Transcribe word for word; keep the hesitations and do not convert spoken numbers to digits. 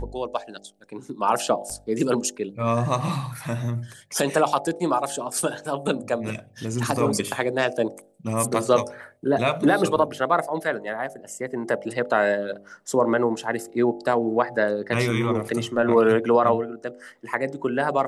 جوه البحر نفسه، لكن ما اعرفش اقف. هي دي بقى المشكله. اه فاهم. فانت لو حطيتني ما اعرفش اقف افضل مكمل لازم لحد ما امسك في حاجه الناحيه الثانيه. اه بالظبط. لا لا, لا مش بضبش، انا بعرف اعوم فعلا يعني. عارف الاساسيات ان انت اللي هي بتاع سوبر مان ومش عارف ايه وبتاع، وواحده كانت يمين والتاني شمال ورجل ورا ورجل قدام، الحاجات دي كلها بعرف